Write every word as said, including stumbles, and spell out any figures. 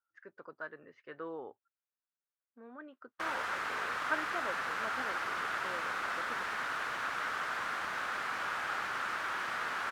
作ったことあるんですけど、もも肉と、あと春キャベツ、まあ、キャベツ入れて、あとちょっと